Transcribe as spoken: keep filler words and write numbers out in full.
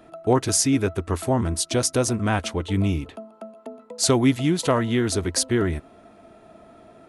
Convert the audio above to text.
or to see that the performance just doesn't match what you need. So we've used our years of experience